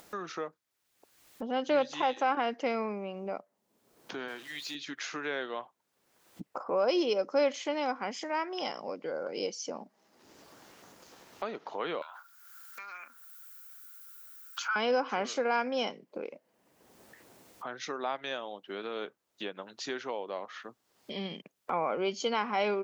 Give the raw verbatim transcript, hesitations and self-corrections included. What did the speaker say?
是是。好像这个泰餐还挺有名的。对，预计去吃这个。可以，可以吃那个韩式拉面，我觉得也行。啊，也可以啊。嗯。尝一个韩式拉面，对。韩式拉面，我觉得也能接受，倒是。嗯，哦，瑞吉娜还有